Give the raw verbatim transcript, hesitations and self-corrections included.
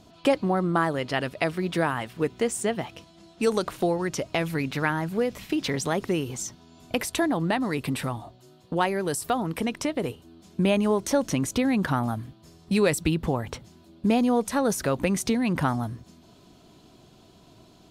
Get more mileage out of every drive with this Civic. You'll look forward to every drive with features like these: external memory control, wireless phone connectivity, manual tilting steering column, U S B port, manual telescoping steering column,